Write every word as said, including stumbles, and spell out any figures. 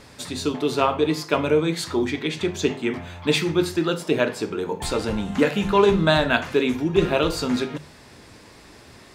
Jsou to záběry z kamerových zkoušek ještě předtím, než vůbec tyhle ty herci byli obsazený. Jakýkoliv jména, který Woody Harrelson řekne